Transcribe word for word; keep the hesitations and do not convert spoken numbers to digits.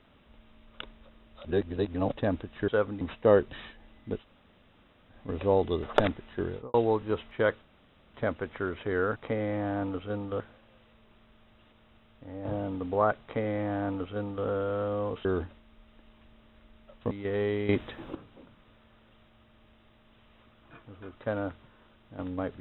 They, they know temperature seventy start, but result of the temperature is. So we'll just check temperatures here. Can is in the, and the black can is in the forty-eight. This is kind of, and might be